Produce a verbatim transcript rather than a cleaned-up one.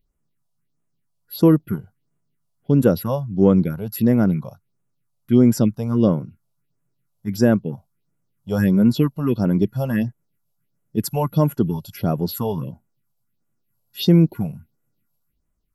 솔플, 혼자서 무언가를 진행하는 것. doing something alone. Example, 여행은 솔플로 가는 게 편해. It's more comfortable to travel solo. 심쿵,